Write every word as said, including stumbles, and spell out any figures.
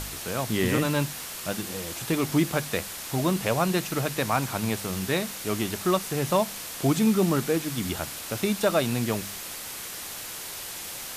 있어요. 예. 기존에는 주택을 구입할 때 혹은 대환 대출을 할 때만 가능했었는데 여기 이제 플러스해서 보증금을 빼주기 위한, 그러니까 세입자가 있는 경우